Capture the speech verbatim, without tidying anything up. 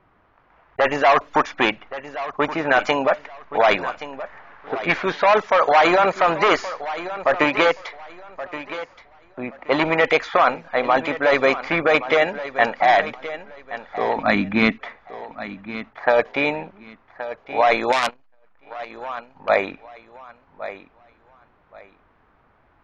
that is output speed, that is output which is nothing but y one. So if you solve for y one from this, what we get, what we get, we eliminate x one, I multiply by three by ten and add, so I get, so I get thirteen y one by by